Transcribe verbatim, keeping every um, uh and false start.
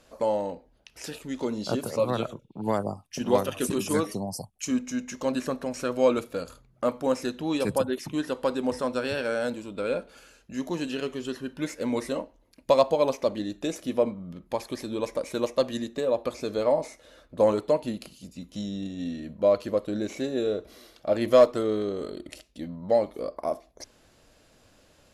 ton circuit cognitif, Attends, ça veut voilà, dire voilà, tu dois faire voilà, c'est quelque chose, exactement ça. tu, tu, tu conditionnes ton cerveau à le faire. Un point, c'est tout, il n'y a C'est pas tout. d'excuse, il n'y a pas d'émotion derrière, rien du tout derrière. Du coup, je dirais que je suis plus émotion par rapport à la stabilité, ce qui va, me- parce que c'est de la, sta- c'est la stabilité et la persévérance dans le temps qui, qui, qui, qui- bah, qui va te laisser euh, arriver à te, qui- qui- bon, à